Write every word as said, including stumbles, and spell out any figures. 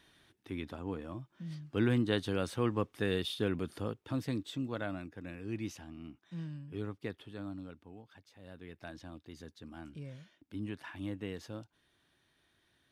되기도 하고요. 음. 물론 이제 제가 서울법대 시절부터 평생 친구라는 그런 의리상 음. 의롭게 투쟁하는 걸 보고 같이 해야 되겠다는 생각도 있었지만 예. 민주당에 대해서